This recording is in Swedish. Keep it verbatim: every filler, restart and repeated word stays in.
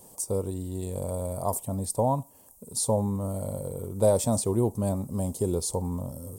i Afghanistan som, där jag tjänstgjorde ihop med en, med en kille som